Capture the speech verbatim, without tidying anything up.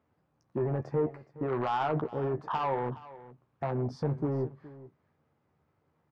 You're going to take your rag or your towel and simply